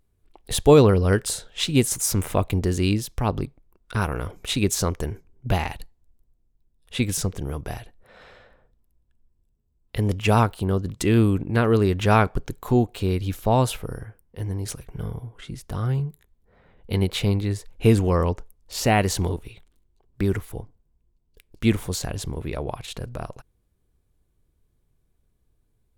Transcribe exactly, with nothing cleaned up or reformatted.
spoiler alerts, she gets some fucking disease. Probably, I don't know. She gets something bad. She gets something real bad. And the jock, you know, the dude, not really a jock, but the cool kid, he falls for her. And then he's like, no, she's dying. And it changes his world. Saddest movie. Beautiful. Beautiful, saddest movie I watched about.